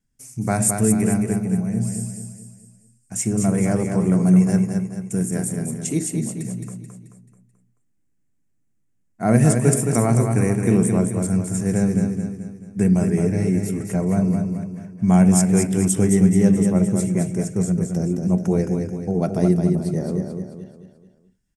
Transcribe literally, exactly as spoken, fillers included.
vasto y grande como es, ha sido navegado por la humanidad desde hace muchísimo tiempo. A veces cuesta trabajo creer que los barcos antes eran de madera y surcaban mares que incluso hoy en día los barcos gigantescos de metal no pueden o batallan demasiado.